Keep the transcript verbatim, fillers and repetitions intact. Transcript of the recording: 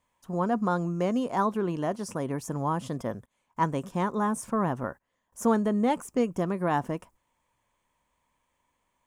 one among many elderly legislators in Washington, and they can't last forever. So in the next big demographic